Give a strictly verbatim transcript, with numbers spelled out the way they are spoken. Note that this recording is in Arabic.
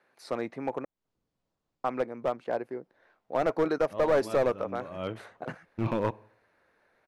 الصينيتين ما كنا عامله جنبها مش عارف ايه، وانا كل ده في طبق السلطه فاهم.